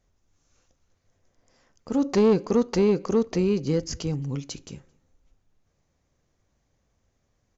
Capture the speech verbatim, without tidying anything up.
крутые крутые крутые детские мультики